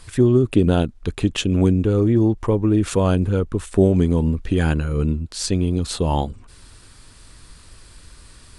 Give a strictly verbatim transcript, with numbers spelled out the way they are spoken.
If you're looking at the kitchen window, you'll probably find her performing on the piano and singing a song.